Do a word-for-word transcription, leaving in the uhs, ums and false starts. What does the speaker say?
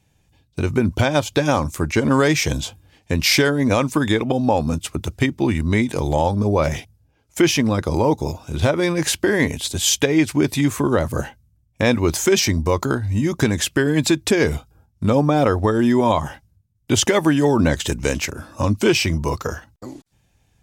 that have been passed down for generations and sharing unforgettable moments with the people you meet along the way. Fishing like a local is having an experience that stays with you forever. And with Fishing Booker, you can experience it too, no matter where you are. Discover your next adventure on Fishing Booker.